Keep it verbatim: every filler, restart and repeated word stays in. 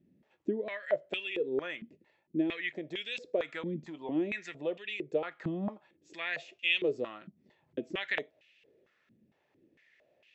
through our affiliate link. Now, you can do this by going to lions of liberty dot com slash Amazon. It's not going to